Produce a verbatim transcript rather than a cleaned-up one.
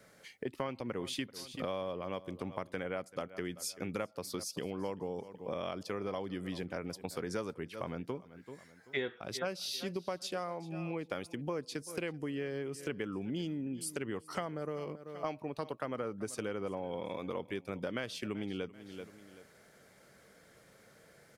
Echipament am reușit, uh, l-am luat printr-un parteneriat, dar te uiți în dreapta sus, e un logo uh, al celor de la Audio Vision care ne sponsorizează cu echipamentul. Așa, și după aceea mă uitam, știi, bă, ce-ți trebuie? Îți trebuie lumini, îți trebuie o cameră. Am împrumutat o cameră de D S L R de la o, de la o prietenă de-a mea și luminile